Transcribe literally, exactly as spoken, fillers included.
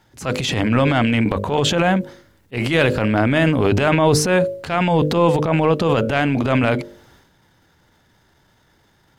יצחקי שהם לא מאמנים בקור שלהם, הגיע לכאן מאמן, הוא יודע מה הוא עושה, כמה הוא טוב או כמה הוא לא טוב, עדיין מוקדם להגיד.